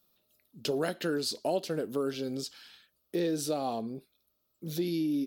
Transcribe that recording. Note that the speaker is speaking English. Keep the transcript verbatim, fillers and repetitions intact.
director's alternate versions is um, the